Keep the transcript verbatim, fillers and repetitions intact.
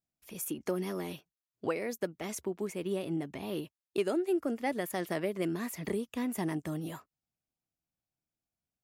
Visito en L A. Where's the best pupusería in the Bay? ¿Y dónde encontrar la salsa verde más rica en San Antonio?